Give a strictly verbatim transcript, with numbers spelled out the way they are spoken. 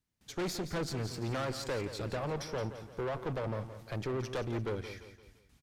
Recent presidents of the United States are Donald Trump, Barack Obama, and George W. Bush.